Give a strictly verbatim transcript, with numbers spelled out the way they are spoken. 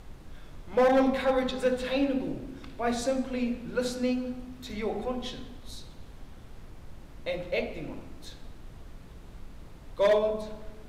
Moral courage is attainable by simply listening to your conscience and acting on it. God